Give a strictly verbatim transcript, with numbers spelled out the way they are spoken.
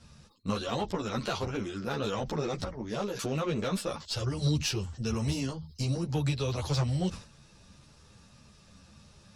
Nos llevamos por delante a Jorge Vilda, nos llevamos por delante a Rubiales. Fue una venganza. Se habló mucho de lo mío y muy poquito de otras cosas. Muy...